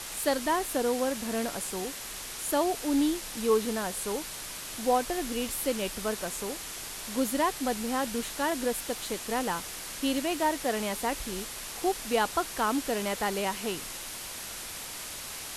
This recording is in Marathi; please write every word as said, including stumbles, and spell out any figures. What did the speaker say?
सरदार सरोवर धरण असो, सौउनी योजना असो, वॉटर ग्रिड्सचे नेटवर्क असो, गुजरातमधल्या दुष्काळग्रस्त क्षेत्राला हिरवेगार करण्यासाठी खूप व्यापक काम करण्यात आले आहे.